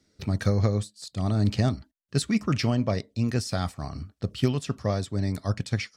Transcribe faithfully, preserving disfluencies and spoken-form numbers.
my co-hosts Donna and Ken. This week we're joined by Inga Saffron, the Pulitzer Prize-winning architecture